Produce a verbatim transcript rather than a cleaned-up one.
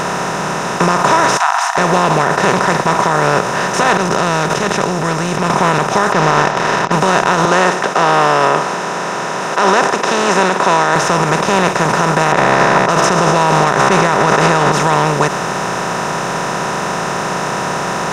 my car stops at Walmart. I couldn't crank my car up. So I had to uh, catch an Uber, leave my car in the parking lot. But I left uh, I left the keys in the car so the mechanic can come back up to the Walmart and figure out what the hell was wrong with